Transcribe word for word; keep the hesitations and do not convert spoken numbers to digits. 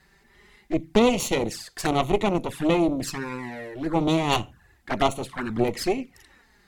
Οι Pacers ξαναβρήκανε το Flame σε λίγο μια κατάσταση που είχαν μπλέξει.